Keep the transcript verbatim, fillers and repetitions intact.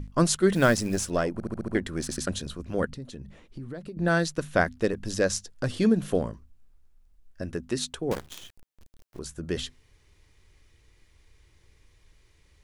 On scrutinizing this light, weird to his assumptions with more attention, he recognized the fact that it possessed a human form, and that this torch was the bishop.